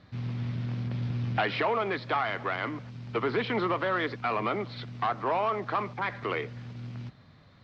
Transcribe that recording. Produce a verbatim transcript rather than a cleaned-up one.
As shown on this diagram, the positions of the various elements are drawn compactly.